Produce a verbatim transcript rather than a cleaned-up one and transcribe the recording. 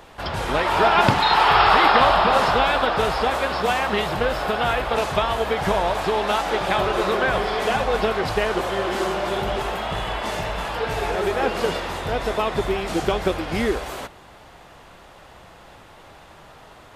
Blake Griffin, he goes for the slam. It's the second slam he's missed tonight, but a foul will be called, so will not be counted as a miss. That was understandable. I mean, that's just, that's about to be the dunk of the year.